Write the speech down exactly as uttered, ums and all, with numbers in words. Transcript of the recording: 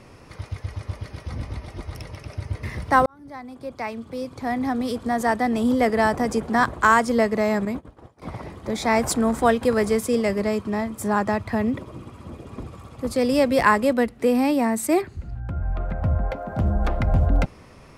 तवांग जाने के टाइम पे ठंड हमें इतना ज़्यादा नहीं लग रहा था जितना आज लग रहा है हमें, तो शायद स्नोफॉल के वजह से ही लग रहा है इतना ज़्यादा ठंड। तो चलिए अभी आगे बढ़ते हैं यहाँ से।